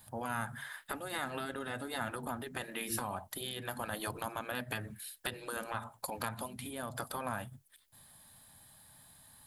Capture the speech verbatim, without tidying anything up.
เพราะว่าทำทุกอย่างเลยดูแลทุกอย่างด้วยความที่เป็นรีสอร์ทที่นครนายกเนาะมันไม่ได้เป็นเป็นเมืองหลักของการท่องเที่ยวสักเท่าไหร่